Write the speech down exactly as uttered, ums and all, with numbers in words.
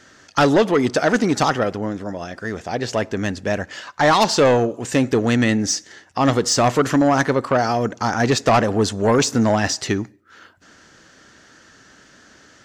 I loved what you t- everything you talked about with the Women's Rumble. I agree with. I just like the men's better. I also think the women's, I don't know if it suffered from a lack of a crowd. I, I just thought it was worse than the last two.